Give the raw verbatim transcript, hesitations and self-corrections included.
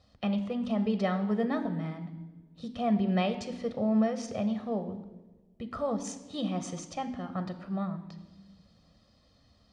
Anything can be done with another man. He can be made to fit almost any hole, because he has his temper under command.